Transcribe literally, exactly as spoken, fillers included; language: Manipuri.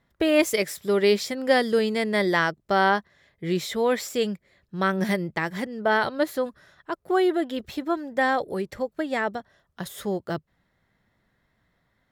ꯁ꯭ꯄꯦꯁ ꯑꯦꯛꯁꯄ꯭ꯂꯣꯔꯦꯁꯟꯒ ꯂꯣꯏꯅꯅ ꯂꯥꯛꯄ ꯔꯤꯁꯣꯔꯁꯁꯤꯡ ꯃꯥꯡꯍꯟ ꯇꯥꯛꯍꯟꯕ ꯑꯃꯁꯨꯡ ꯑꯀꯣꯏꯕꯒꯤ ꯐꯤꯚꯝꯗ ꯑꯣꯏꯊꯣꯛꯄ ꯌꯥꯕ ꯑꯁꯣꯛ